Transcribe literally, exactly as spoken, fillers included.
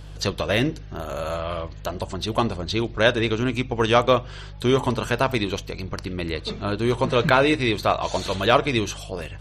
el seu talent, eh, tant ofensiu com defensiu, però ja t'he dit que és un equip per allò que tu dius contra el Getafe i dius, hòstia, quin partit més lleig, eh, tu dius contra el Cádiz i dius tal, o contra el Mallorca i dius, joder,